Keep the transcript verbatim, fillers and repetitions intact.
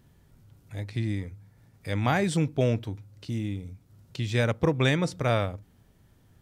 né, que é mais um ponto que, que gera problemas para